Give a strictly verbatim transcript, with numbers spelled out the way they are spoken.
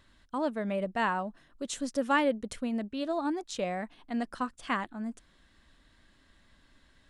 Oliver made a bow, which was divided between the beetle on the chair and the cocked hat on the table.